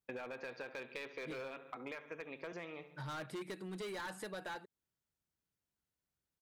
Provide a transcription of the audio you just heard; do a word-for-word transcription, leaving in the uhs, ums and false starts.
ज्यादा चर्चा करके फिर अगले हफ्ते तक निकल जाएंगे। हाँ ठीक है, तुम मुझे याद से बता